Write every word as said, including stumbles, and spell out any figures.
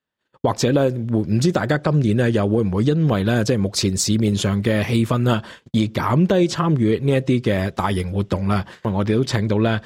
或者咧，唔知大家今年咧又會唔會因為咧，即係目前市面上嘅氣氛啦，而減低參與呢一啲嘅大型活動啦。我哋都請到咧